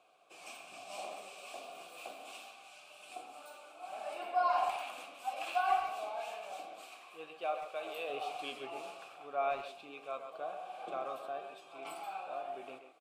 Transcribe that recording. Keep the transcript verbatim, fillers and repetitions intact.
ये देखिए आपका ये स्टील बिडिंग, पूरा स्टील का आपका चारों साइड स्टील का बिडिंग।